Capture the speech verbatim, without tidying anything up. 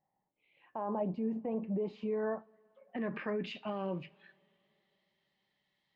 Um, I do think this year an approach of